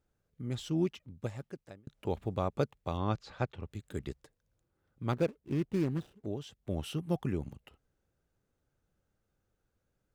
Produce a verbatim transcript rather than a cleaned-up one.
مےٚ سوٗنچ بہٕ ہیکہٕ تمہِ تحفہٕ باپت پانژھ ہتھَ رۄپیہ كڈِتھ مگر اے ٹی ایمس اوس پونسہٕ مۄکلیومُت۔